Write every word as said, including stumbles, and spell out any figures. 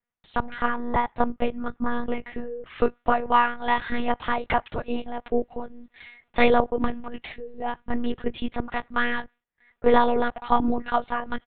สำคัญและจำเป็นมากๆเลยคือฝึกปล่อยวางและให้อภัยกับตัวเองและผู้คนใจเราก็มันมือถือมันมีพื้นที่จำกัดมากเวลาเรารับข้อมูลข่าวสารมา